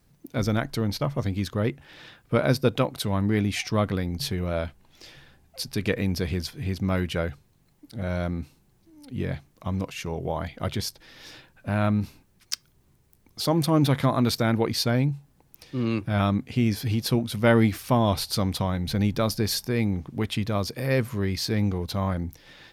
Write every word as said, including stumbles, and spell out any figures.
as an actor and stuff. I think he's great. But as the Doctor, I'm really struggling to uh, to, to get into his, his mojo. Um, yeah, I'm not sure why. I just... Um, sometimes I can't understand what he's saying. Mm. Um, he's he talks very fast sometimes, and he does this thing which he does every single time.